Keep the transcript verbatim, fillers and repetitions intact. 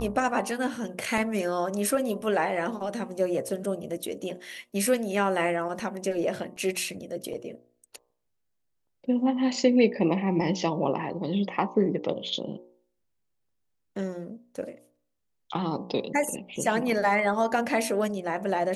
你爸爸真的很开明哦。你说你不来，然后他们就也尊重你的决定；你说你要来，然后他们就也很支持你的决定。对，那他心里可能还蛮想我来的吧，就是他自己本身嗯，对，啊，对他对，是这样。想你来，然后刚开始问你来不来的